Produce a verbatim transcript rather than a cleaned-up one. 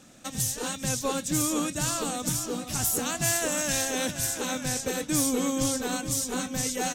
همه وجودم حسنه، همه بدونن همه